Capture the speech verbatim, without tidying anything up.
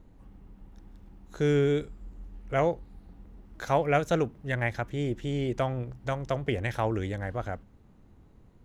คือแล้วเขาแล้วสรุปยังไงครับพี่พี่ต้องต้องต้องเปลี่ยนให้เขาหรือยังไงป่ะครับ